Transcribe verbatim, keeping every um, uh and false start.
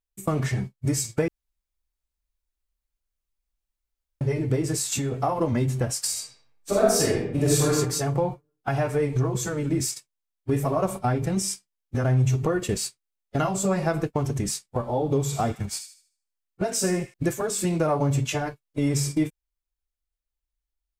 function, this databases to automate tasks. So let's say, in this first example, I have a grocery list with a lot of items that I need to purchase. And also I have the quantities for all those items. Let's say the first thing that I want to check is if